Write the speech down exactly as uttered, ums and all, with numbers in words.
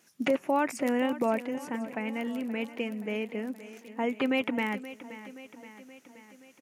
They fought several battles and finally met in their ultimate match.